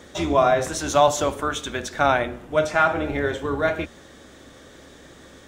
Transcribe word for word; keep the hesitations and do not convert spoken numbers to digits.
Wise, this is also first of its kind. What's happening here is we're recognizing